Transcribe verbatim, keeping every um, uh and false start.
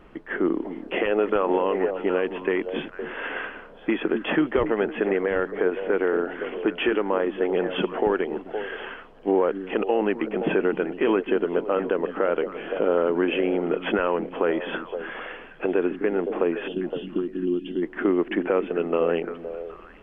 coup. Canada, along with the United States, these are the two governments in the Americas that are legitimizing and supporting what can only be considered an illegitimate, undemocratic uh, regime that's now in place, and that has been in place since the military coup of two thousand nine.